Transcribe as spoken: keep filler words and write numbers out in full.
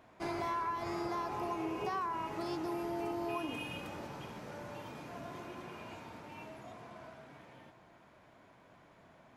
لعلكم تعقلون